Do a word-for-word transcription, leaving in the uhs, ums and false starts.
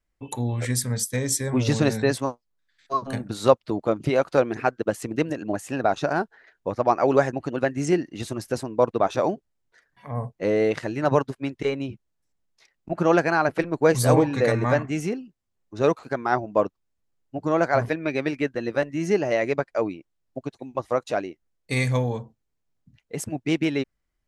وجيسون ستاثام و... وجيسون ستاثام وكان بالظبط. وكان في اكتر من حد، بس من ضمن الممثلين اللي بعشقها هو طبعا اول واحد ممكن نقول فان ديزل. جيسون ستاثام برضو بعشقه. اه آه خلينا برضو في مين تاني. ممكن اقول لك انا على فيلم كويس قوي وزاروك كان لفان معاه. ديزل. وزاروك كان معاهم برضو. ممكن اقول لك على اه فيلم جميل جدا لفان ديزل هيعجبك قوي، ممكن تكون ما اتفرجتش عليه. ايه هو؟ اسمه بيبي ليون.